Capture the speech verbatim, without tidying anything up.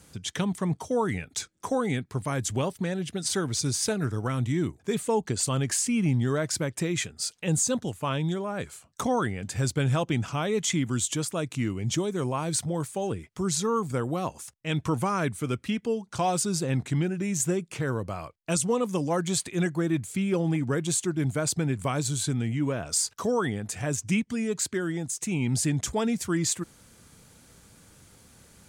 that come from Corient. Corient provides wealth management services centered around you. They focus on exceeding your expectations and simplifying your life. Corient has been helping high achievers just like you enjoy their lives more fully, preserve their wealth, and provide for the people, causes, and communities they care about. As one of the largest integrated fee-only registered investment advisors in the U S, Corient has deeply experienced teams in twenty-three... St-